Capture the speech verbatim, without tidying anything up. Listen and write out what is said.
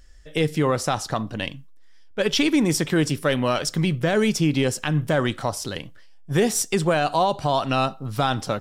if you're a SaaS company. But achieving these security frameworks can be very tedious and very costly. This is where our partner, Vanta,